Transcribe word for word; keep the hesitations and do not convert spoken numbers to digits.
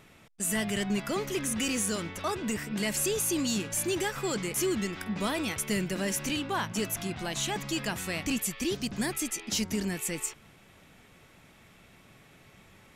Загородный комплекс «Горизонт». Отдых для всей семьи. Снегоходы, тюбинг, баня, стендовая стрельба, детские площадки, кафе. тридцать три пятнадцать четырнадцать.